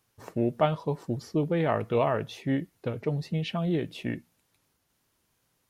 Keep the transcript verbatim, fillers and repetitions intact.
福班和福斯威尔德尔区的中心商业区。